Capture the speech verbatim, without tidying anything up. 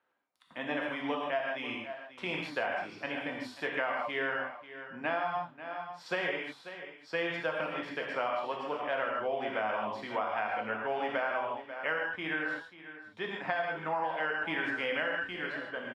And then if we look at the team stats, does anything stick out here? No, saves, saves definitely sticks out. So let's look at our goalie battle and see what happened. Our goalie battle, Eric Peters didn't have a normal Eric Peters game. Eric Peters has been